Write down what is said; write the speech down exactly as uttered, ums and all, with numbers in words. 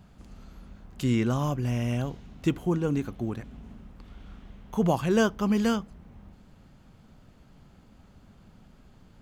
กี่รอบแล้วที่พูดเรื่องนี้กับกูเนี่ยกูบอกให้เลิกก็ไม่เลิก